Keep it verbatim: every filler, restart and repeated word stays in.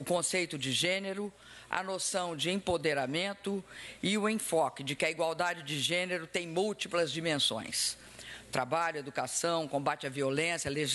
o conceito de gênero, a noção de empoderamento e o enfoque de que a igualdade de gênero tem múltiplas dimensões. Trabalho, educação, combate à violência, legislação,